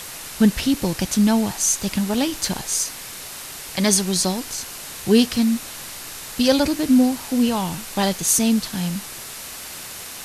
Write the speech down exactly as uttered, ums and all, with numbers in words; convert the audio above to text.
When people get to know us, they can relate to us. And as a result, we can be a little bit more who we are, while at the same time